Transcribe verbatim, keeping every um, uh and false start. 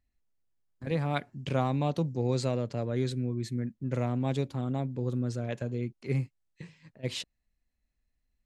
अरे हाँ, ड्रामा तो बहुत ज्यादा था भाई उस मूवीज में। ड्रामा जो था ना, बहुत मजा आया था देख के। एक्शन।